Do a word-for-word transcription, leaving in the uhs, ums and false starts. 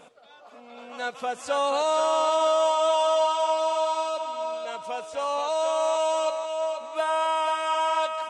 نفسات نفسات